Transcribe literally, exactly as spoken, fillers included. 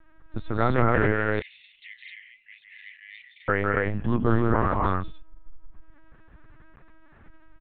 The surrounding area blueberry farms.